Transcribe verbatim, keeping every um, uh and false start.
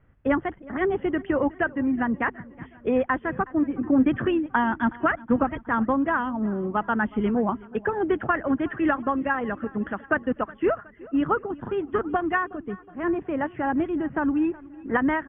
Et en fait, rien n'est fait depuis octobre deux mille vingt-quatre. Et à chaque fois qu'on qu'on détruit un, un squat, donc en fait c'est un banga, hein, on va pas mâcher les mots, hein. Et quand on détruit, on détruit leur banga et leur, donc leur squat de torture, ils reconstruisent d'autres bangas à côté. Rien n'est fait. Là, je suis à la mairie de Saint-Louis. La maire